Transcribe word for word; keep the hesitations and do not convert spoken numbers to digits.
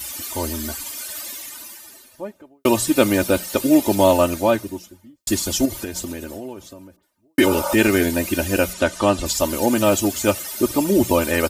koimme. Vaikka voi olla sitä mieltä, että ulkomaalainen vaikutus vississä suhteessa meidän oloissamme voi olla terveellinenkin ja herättää kansassamme ominaisuuksia, jotka muutoin eivät